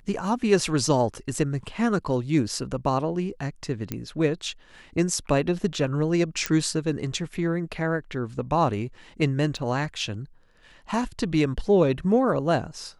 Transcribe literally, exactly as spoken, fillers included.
The obvious result is a mechanical use of the bodily activities which, in spite of the generally obtrusive and interfering character of the body in mental action, have to be employed more or less